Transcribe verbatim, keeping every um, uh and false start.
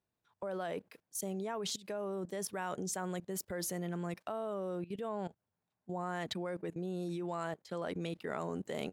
or like saying, yeah, we should go this route and sound like this person. And I'm like, oh, you don't want to work with me. You want to like make your own thing.